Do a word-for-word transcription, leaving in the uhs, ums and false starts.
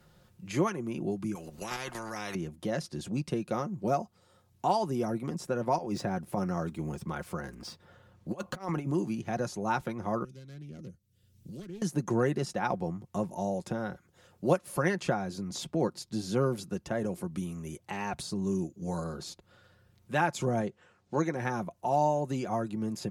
Joining me will be a wide variety of guests as we take on, well, all the arguments that I've always had fun arguing with my friends. What comedy movie had us laughing harder than any other? What is the greatest album of all time? What franchise in sports deserves the title for being the absolute worst? That's right. We're going to have all the arguments